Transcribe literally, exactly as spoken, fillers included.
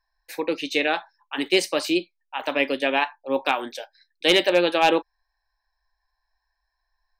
Photo खिचेर अनि त्यसपछि तपाईको जग्गा रोका हुन्छ। जहिले तपाईको जग्गा रोक